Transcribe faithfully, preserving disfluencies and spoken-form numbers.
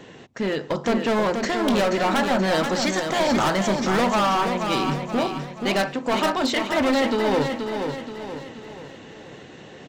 그 어떤 좀 큰 기업이라 하면은 그 시스템 안에서 굴러가는 게 있고, 내가 조금 한 번 실패를 해도